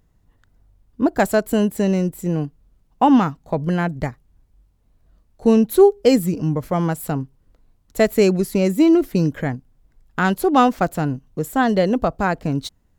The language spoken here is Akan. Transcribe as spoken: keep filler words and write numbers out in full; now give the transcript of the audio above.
Mekasa tenten nti no, Oma Kobna da. Kuntu ezi mboframa sam. Tete ebusuazin no finkran. Anto ban fatan osande ne papa akanchi.